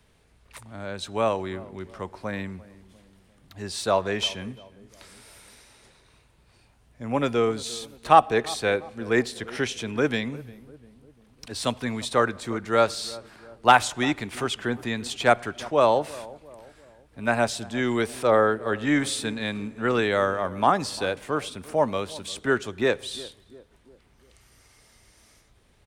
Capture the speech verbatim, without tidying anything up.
Uh, as well, we, we proclaim his salvation. And one of those topics that relates to Christian living is something we started to address last week in First Corinthians chapter twelve, and that has to do with our, our use and, and really our, our mindset, first and foremost, of spiritual gifts.